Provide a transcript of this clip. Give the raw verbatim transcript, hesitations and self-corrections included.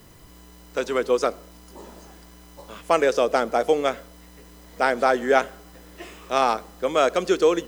弟兄姊妹早晨，翻嚟嘅時候大唔大風啊？大唔大雨啊？啊，咁啊，今朝早啲